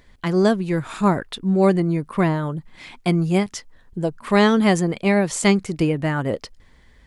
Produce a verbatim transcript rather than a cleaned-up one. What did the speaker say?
I love your heart more than your crown, and yet the crown has an air of sanctity about it.